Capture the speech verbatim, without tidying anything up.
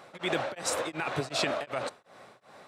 maybe the best in that position ever.